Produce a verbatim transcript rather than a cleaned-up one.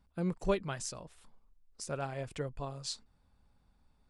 "I'm quite myself," said I after a pause.